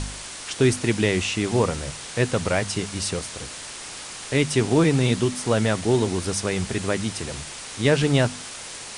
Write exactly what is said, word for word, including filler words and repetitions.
что истребляющие вороны – это братья и сестры. Эти воины идут сломя голову за своим предводителем, я же не от...